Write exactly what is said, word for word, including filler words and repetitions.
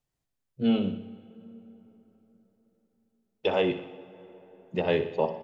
امم. دي حقيقة. دي حقيقة صح.